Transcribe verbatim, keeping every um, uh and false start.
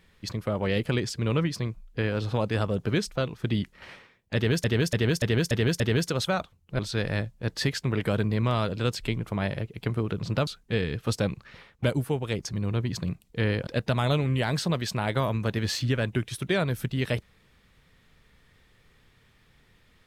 før, hvor jeg ikke har læst min undervisning. Øh, altså for at det har været et bevidst valg, fordi at jeg vidste, at jeg vidste, at jeg vidste, at jeg vidste, at jeg vidste, at jeg vidste, det var svært. Altså at, at teksten ville gøre det nemmere og lettere tilgængeligt for mig at, at gennemføre uddannelsen. Der øh, forstand være uforberedt til min undervisning. Øh, at der mangler nogle nuancer, når vi snakker om, hvad det vil sige at være en dygtig studerende, fordi rigtig